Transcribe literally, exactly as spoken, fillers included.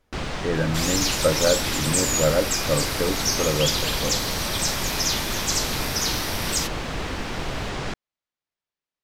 Eren menys pesats i més barats que els seus predecessors.